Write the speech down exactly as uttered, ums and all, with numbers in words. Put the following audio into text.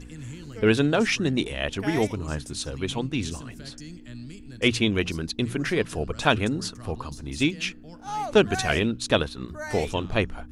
There is a notion in the air to reorganize the service on these lines. eighteen Regiments Infantry at four battalions, four companies each. third Battalion, skeleton, fourth on paper.